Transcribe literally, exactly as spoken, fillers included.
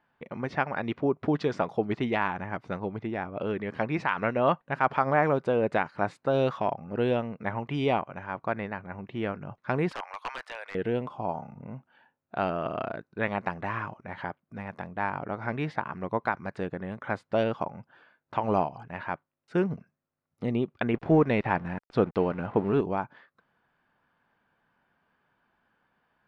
ไม่ช่างอันนี้พูดพูดเชิงสังคมวิทยานะครับสังคมวิทยาว่าเออเนี่ยครั้งที่สามแล้วเนอะนะครับครั้งแรกเราเจอจากคลัสเตอร์ของเรื่องนักท่องเที่ยวนะครับก็ในหนักนักท่องเที่ยวเนอะครั้งที่สองเราก็มาเจอในเรื่องของเอ่อแรงงานต่างด้าวนะครับแรงงานต่างด้าวแล้วครั้งที่สามเราก็กลับมาเจอกันในเรื่องคลัสเตอร์ของทองหล่อนะครับซึ่งอันนี้อันนี้พูดในฐานะส่วนตัวเนอะผมรู้สึกว่า